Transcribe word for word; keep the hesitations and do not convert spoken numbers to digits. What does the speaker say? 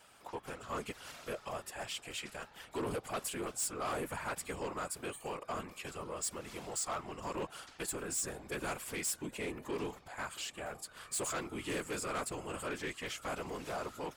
کوپنهاگ به آتش کشیدن. گروه پاتریوتس لایو حد که حرمت به قرآن کتاب آسمانی مسلمان ها رو به طور زنده در فیسبوک این گروه پخش کرد. سخنگوی وزارت امور خارجه کشورمون در